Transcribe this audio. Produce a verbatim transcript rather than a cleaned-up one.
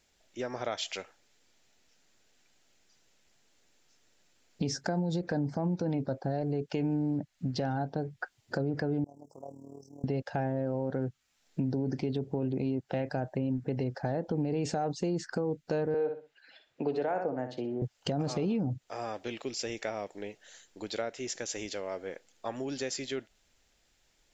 या महाराष्ट्र? इसका मुझे कंफर्म तो नहीं पता है, लेकिन जहाँ तक कभी कभी मैंने थोड़ा न्यूज़ में देखा है और दूध के जो पोल ये पैक आते हैं इन पे देखा है, तो मेरे हिसाब से इसका उत्तर गुजरात होना चाहिए। क्या मैं हाँ, सही हूँ? हाँ बिल्कुल सही कहा आपने। गुजरात ही इसका सही जवाब है। अमूल जैसी जो